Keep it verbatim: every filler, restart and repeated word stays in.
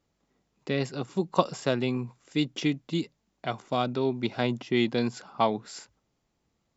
there is a food court selling Fettuccine Alfredo behind Jayden's house